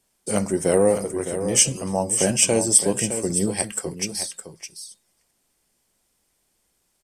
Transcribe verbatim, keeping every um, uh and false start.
This earned Rivera recognition among franchises looking for new head coaches.